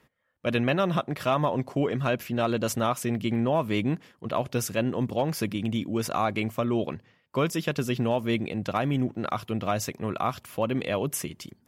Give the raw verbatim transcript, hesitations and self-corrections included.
Bei den Männern hatten Kramer und Co. im Halbfinale das Nachsehen gegen Norwegen und auch das Rennen um Bronze gegen die U S A ging verloren. Gold sicherte sich Norwegen in drei Minuten achtunddreißig null acht vor dem R O C-Team.